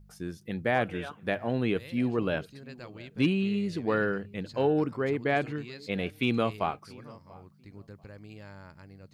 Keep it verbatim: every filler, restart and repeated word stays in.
and badgers that only a few were left. These were an old gray badger and a female fox.